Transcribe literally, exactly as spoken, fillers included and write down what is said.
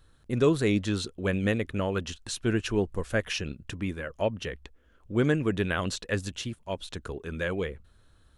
In those ages when men acknowledged spiritual perfection to be their object, women were denounced as the chief obstacle in their way.